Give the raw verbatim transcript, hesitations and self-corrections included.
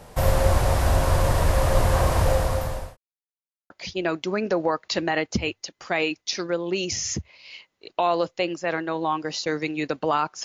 You know, doing the work to meditate, to pray, to release all the things that are no longer serving you, the blocks